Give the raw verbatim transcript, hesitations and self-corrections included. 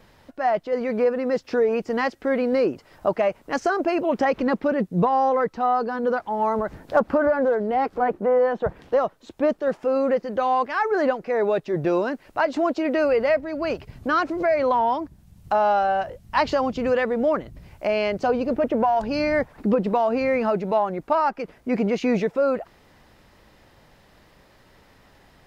at you, you're giving him his treats, and that's pretty neat. Okay, now some people are taking, they'll put a ball or tug under their arm, or they'll put it under their neck like this, or they'll spit their food at the dog. I really don't care what you're doing, but I just want you to do it every week. Not for very long. Uh, actually, I want you to do it every morning. And so you can put your ball here, you can put your ball here, you can hold your ball in your pocket, you can just use your food.